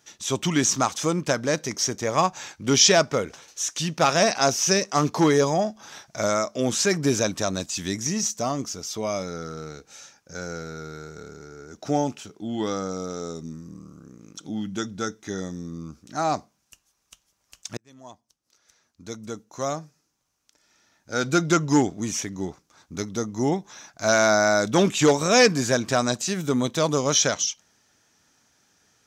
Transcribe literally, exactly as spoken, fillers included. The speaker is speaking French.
sur tous les smartphones, tablettes, et cetera de chez Apple. Ce qui paraît assez incohérent. Euh, on sait que des alternatives existent, hein, que ce soit euh, euh, Quant ou, euh, ou DuckDuck... Euh, ah Aidez-moi. DuckDuck quoi euh, DuckDuckGo, oui c'est Go. DuckDuckGo. Euh, donc il y aurait des alternatives de moteurs de recherche.